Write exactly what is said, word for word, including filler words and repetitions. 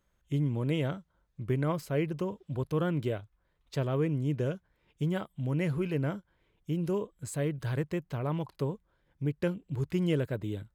ᱤᱧ ᱢᱚᱱᱮᱭᱟ ᱵᱮᱱᱟᱣ ᱥᱟᱭᱤᱴ ᱫᱚ ᱵᱚᱛᱚᱨᱟᱱ ᱜᱮᱭᱟ ᱾ ᱪᱟᱞᱟᱣᱮᱱ ᱧᱤᱫᱟᱹ ᱤᱧᱟᱹᱜ ᱢᱚᱱᱮ ᱦᱩᱭ ᱞᱮᱱᱟ ᱤᱧ ᱫᱚ ᱥᱟᱭᱤᱴ ᱫᱷᱟᱨᱮᱛᱮ ᱛᱟᱲᱟᱢ ᱚᱠᱛᱚ ᱢᱤᱫᱴᱟᱝ ᱵᱷᱩᱛᱤᱧ ᱧᱮᱞ ᱟᱠᱟᱫᱮᱭᱟ ᱾